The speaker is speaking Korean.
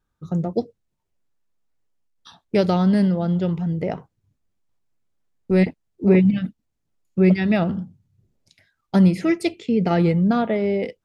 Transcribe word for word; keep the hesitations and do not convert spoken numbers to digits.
간다고? 야, 나는 완전 반대야. 왜, 왜냐, 왜냐면, 아니, 솔직히 나 옛날에